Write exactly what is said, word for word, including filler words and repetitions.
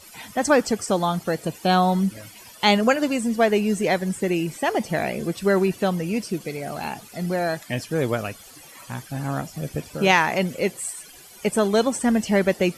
That's why it took so long for it to film. Yeah. And one of the reasons why they use the Evans City Cemetery, which where we filmed the YouTube video at, and where and it's really what like half an hour outside of Pittsburgh. Yeah, and it's it's a little cemetery, but they